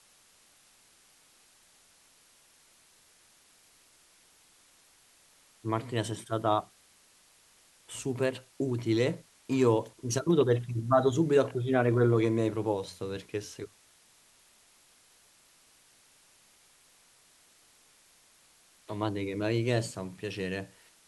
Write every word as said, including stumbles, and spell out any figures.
Martina, sei stata super utile. Io ti saluto perché vado subito a cucinare quello che mi hai proposto, perché se... Oh, madre che mi avevi chiesto, è un piacere.